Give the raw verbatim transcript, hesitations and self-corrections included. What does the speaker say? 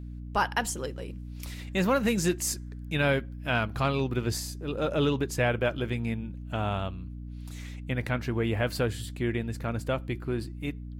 But absolutely. It's one of the things that's, you know, um, kind of a little bit of a, a little bit sad about living in um, in a country where you have Social Security and this kind of stuff, because it